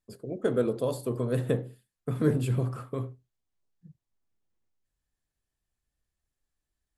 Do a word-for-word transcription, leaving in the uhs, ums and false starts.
Comunque è bello tosto come, come gioco.